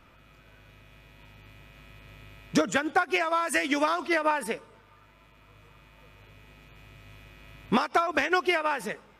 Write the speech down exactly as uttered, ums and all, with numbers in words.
जो जनता की आवाज है, युवाओं की आवाज है, माताओं बहनों की आवाज है।